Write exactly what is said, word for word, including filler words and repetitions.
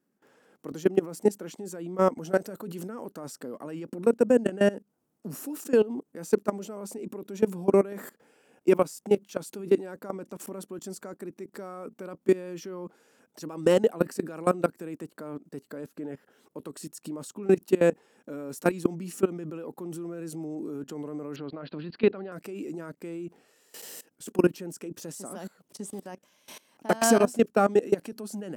Protože mě vlastně strašně zajímá, možná je to jako divná otázka, jo, ale je podle tebe Nene U F O film? Já se ptám možná vlastně i proto, že v hororech je vlastně často vidět nějaká metafora, společenská kritika, terapie, že jo, třeba Man Alexe Garlanda, který teďka, teďka je v kinech, o toxické maskulinitě, starý zombie filmy byly o konzumerismu, John Romero, že ho znáš, to vždycky je tam nějaký nějaký společenský přesah. Přesah. Přesně tak. Tak se vlastně ptám, jak je to s Nene?